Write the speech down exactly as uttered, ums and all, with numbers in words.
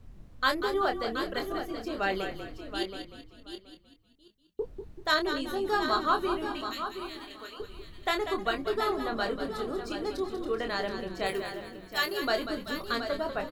అందరూ అతన్ని ప్రశంసించేవాళ్లే. తాను నిజంగా మహావీరుణ్ణి తనకు బంటుగా ఉన్న మరుగుజ్జును చిన్నచూపు చూడనారంభించాడు. కాని మరుగుజ్జు అంతగా